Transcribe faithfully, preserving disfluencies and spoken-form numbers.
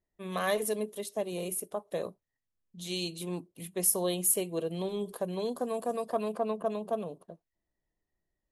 Jamais eu me prestaria a esse papel de, de, de pessoa insegura. Nunca, nunca, nunca, nunca, nunca, nunca, nunca, nunca.